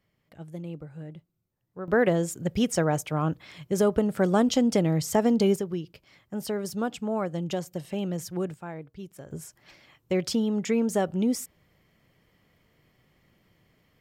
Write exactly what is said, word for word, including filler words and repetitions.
of the neighborhood. Roberta's, the pizza restaurant, is open for lunch and dinner seven days a week and serves much more than just the famous wood-fired pizzas. Their team dreams up new